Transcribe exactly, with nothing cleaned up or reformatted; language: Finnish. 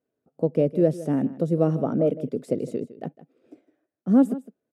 kokee työssään tosi vahvaa merkityksellisyyttä.